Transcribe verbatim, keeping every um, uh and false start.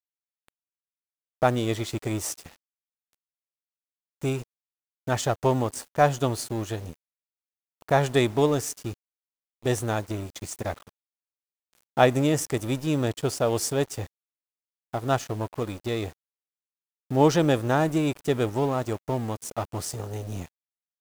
Pane Ježiši Kriste, Ty, naša pomoc v každom súžení, v každej bolesti, beznádeji či strachu. Aj dnes, keď vidíme, čo sa o svete a v našom okolí deje, môžeme v nádeji k Tebe volať o pomoc a posilnenie.